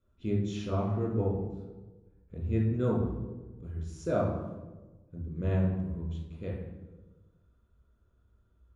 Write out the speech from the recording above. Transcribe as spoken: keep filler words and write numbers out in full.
He had shot her bolt, and hit no one but herself and the man for whom she cared.